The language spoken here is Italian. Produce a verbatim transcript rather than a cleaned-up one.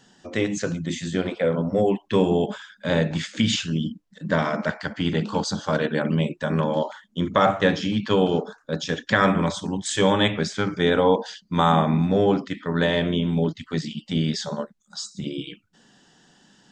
di decisioni che erano molto eh, difficili da, da capire cosa fare realmente. Hanno in parte agito eh, cercando una soluzione, questo è vero, ma molti problemi, molti quesiti sono rimasti